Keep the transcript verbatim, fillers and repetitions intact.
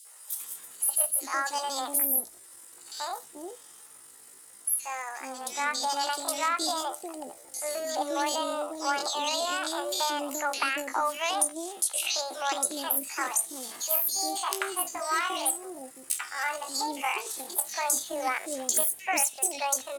It's all that it is. Okay? So I'm going to drop in, and I can drop in blue in more than one area, and then go back over it to create more intense colors. You'll see that because the water is on the paper, it's going to um, disperse, it's going to